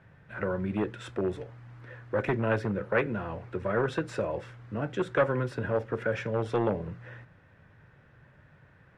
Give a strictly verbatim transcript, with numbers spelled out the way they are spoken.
at our immediate disposal, recognizing that right now the virus itself, not just governments and health professionals alone,